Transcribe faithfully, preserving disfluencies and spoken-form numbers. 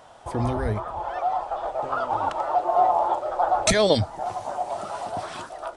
from the right. Kill him.